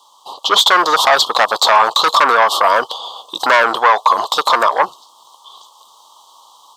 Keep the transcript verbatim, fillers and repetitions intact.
Just under the Facebook avatar and click on the iframe. It's named welcome. Click on that one.